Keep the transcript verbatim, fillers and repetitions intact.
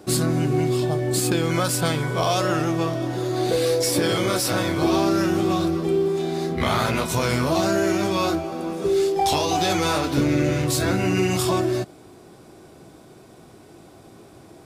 Sevmesen var bak, sevmesen var bak, mani qo'y var bak, qol demadim sen xor.